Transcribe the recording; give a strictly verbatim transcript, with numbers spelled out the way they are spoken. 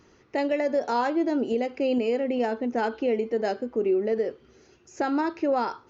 தங்களது ஆயுதம் இலக்கை நேரடியாக தாக்கி அளித்ததாக கூறியுள்ளது. சமாக்யுவா